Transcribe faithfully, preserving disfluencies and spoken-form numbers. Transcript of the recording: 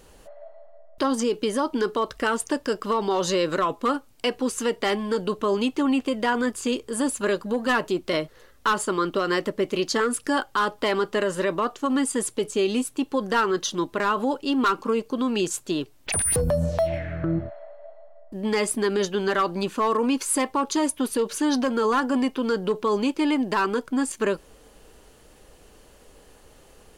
Този епизод на подкаста «Какво може Европа» е посветен на допълнителните данъци за свръхбогатите. Аз съм Антоанета Петричанска, а темата разработваме с специалисти по данъчно право и макроикономисти. Днес на международни форуми все по-често се обсъжда налагането на допълнителен данък на свръх